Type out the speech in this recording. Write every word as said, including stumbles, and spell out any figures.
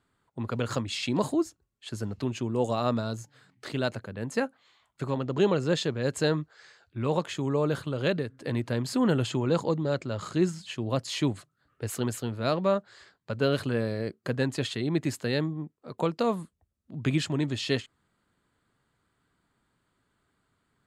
הוא מקבל חמישים אחוז, שזה נתון שהוא לא ראה מאז תחילת הקדנציה, וכבר מדברים על זה שבעצם לא רק שהוא לא הולך לרדת anytime soon, אלא שהוא הולך עוד מעט להכריז שהוא רץ שוב ב-עשרים עשרים וארבע, בדרך לקדנציה שאם היא תסתיים הכל טוב, בגיל שמונים ושש.